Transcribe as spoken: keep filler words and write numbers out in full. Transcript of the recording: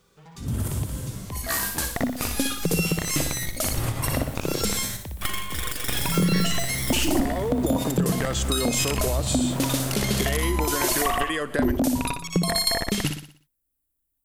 Welcome to Industrial Surplus. A, we're going to do a video demonstration.